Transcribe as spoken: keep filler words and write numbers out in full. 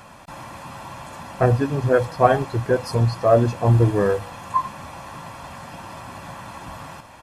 I didn't have time to get some stylish underwear.